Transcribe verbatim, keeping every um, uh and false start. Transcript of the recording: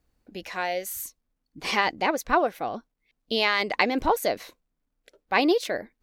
because that that was powerful. And I'm impulsive by nature.